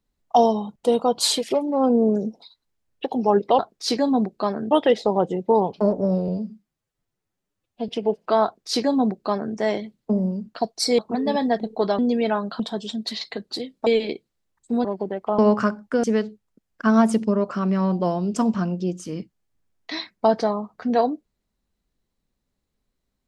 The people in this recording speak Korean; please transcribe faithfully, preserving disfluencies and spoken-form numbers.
어, 내가 지금은 조금 멀리 떨어, 지금은 못 가는, 떨어져 있어가지고, 어, 어, 자주 못 가, 지금은 못 가는데, 어. 같이 맨날 맨날 데리고 나님이랑 자주 산책시켰지? 우리 부모님하고 내가. 너 가끔 집에 강아지 보러 가면 너 엄청 반기지. 맞아. 근데 엄,